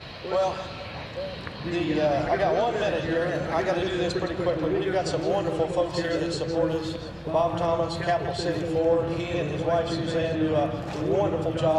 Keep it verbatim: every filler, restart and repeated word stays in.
Well, the uh, I got one minute here, and I got to do this pretty quickly. We've got some wonderful folks here that support us. Bob Thomas, Capital City Ford, he and his wife Suzanne do a wonderful job.